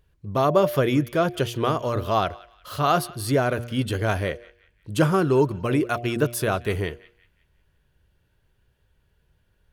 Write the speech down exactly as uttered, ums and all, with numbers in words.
بابا فرید کا چشمہ اور غار خاص زیارت کی جگہ ہے جہاں لوگ بڑی عقیدت سے آتے ہیں۔